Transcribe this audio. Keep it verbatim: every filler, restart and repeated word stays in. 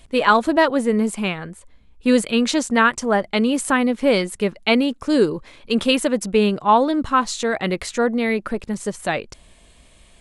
The alphabet was in his hands. He was anxious not to let any sign of his give any clue in case of its being all imposture and extraordinary quickness of sight.